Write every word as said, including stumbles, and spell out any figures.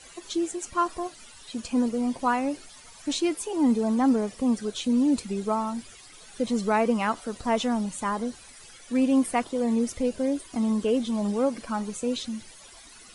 "Of Jesus, Papa?" she timidly inquired, for she had seen him do a number of things which she knew to be wrong, such as riding out for pleasure on the Sabbath, reading secular newspapers, and engaging in worldly conversation.